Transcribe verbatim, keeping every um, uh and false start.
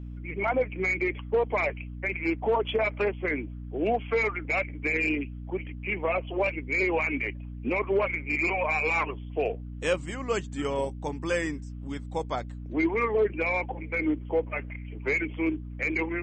The management at Copark and the co-chairperson who felt that they could give us what they wanted, not what the law allows for. Have you lodged your complaint with Copark? We will lodge our complaint with Copark very soon, and we